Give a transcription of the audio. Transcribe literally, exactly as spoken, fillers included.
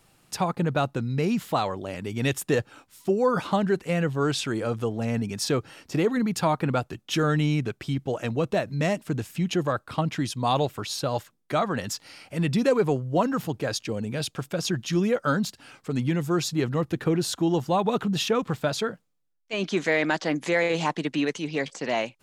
talking about the Mayflower landing, and it's the four hundredth anniversary of the landing. And so today we're going to be talking about the journey, the people, and what that meant for the future of our country's model for self-governance. And to do that, we have a wonderful guest joining us, Professor Julia Ernst from the University of North Dakota School of Law. Welcome to the show, Professor. Thank you very much. I'm very happy to be with you here today.